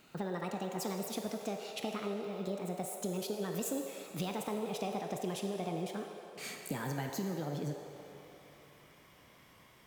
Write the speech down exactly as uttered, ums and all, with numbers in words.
Und wenn man mal weiterdenkt, was journalistische Produkte später angeht, also dass die Menschen immer wissen, wer das dann nun erstellt hat, ob das die Maschine oder der Mensch war? Ja, also beim Kino, glaube ich, ist es